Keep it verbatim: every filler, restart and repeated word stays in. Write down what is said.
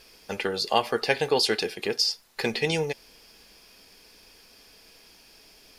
centers offer technical certificates, continuing